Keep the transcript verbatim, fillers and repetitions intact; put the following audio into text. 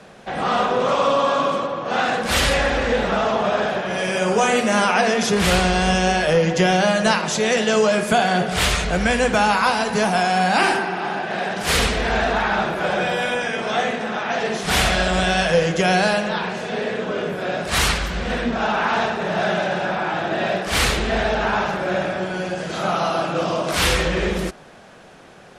وين عشبه جا نعش الوفا من بعدها وين عشبه جا نعش الوفا من بعدها عليك يا العفا